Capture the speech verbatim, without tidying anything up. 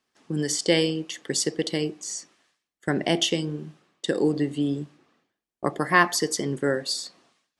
when the stage precipitates from etching to eau de vie, or perhaps it's inverse.